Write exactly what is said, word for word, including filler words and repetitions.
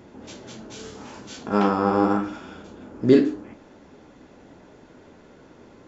uh bel~